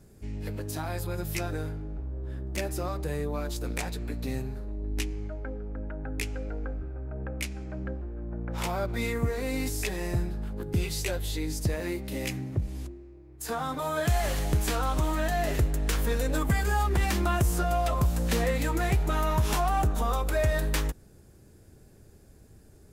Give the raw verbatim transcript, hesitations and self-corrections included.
Hypnotized with a flutter, dance all day, watch the magic begin. Heartbeat racing with each step she's taking. Time away, time away, feeling the rhythm in my soul. Hey, you make my heart pump it.